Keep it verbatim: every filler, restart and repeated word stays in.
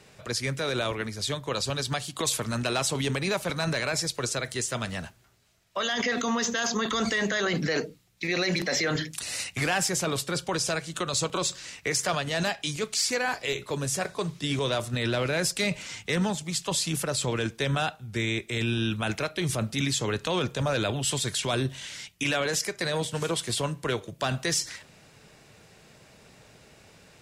Presidenta de la organización Corazones Mágicos, Fernanda Lazo. Bienvenida, Fernanda, gracias por estar aquí esta mañana. Hola, Ángel, ¿cómo estás? Muy contenta de, de recibir la invitación. Gracias a los tres por estar aquí con nosotros esta mañana. Y yo quisiera eh, comenzar contigo, Dafne. La verdad es que hemos visto cifras sobre el tema del maltrato infantil y sobre todo el tema del abuso sexual. Y la verdad es que tenemos números que son preocupantes.